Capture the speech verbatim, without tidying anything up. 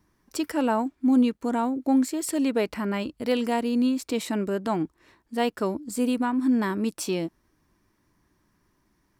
आथिखालाव मणिपुराव गंसे सोलिबाय थानाय रेलगारिनि स्टेशनबो दं, जायखौ जिरिबाम होनना मिथियो।